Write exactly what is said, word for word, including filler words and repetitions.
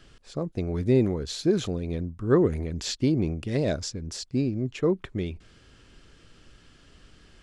Something within was sizzling and brewing and steaming gas, and steam choked me.